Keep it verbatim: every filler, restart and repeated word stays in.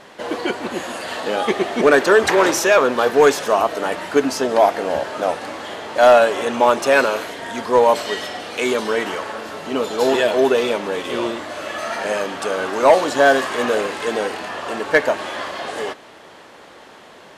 Yeah. When I turned twenty-seven, my voice dropped and I couldn't sing rock and roll. No. Uh, in Montana, you grow up with A M radio. You know, the old yeah. old A M radio. Mm-hmm. And uh, we always had it in the in the in the pickup.